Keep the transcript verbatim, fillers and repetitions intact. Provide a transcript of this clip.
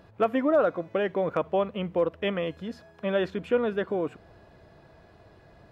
La figura la compré con Japón Import M X, en la descripción les dejo su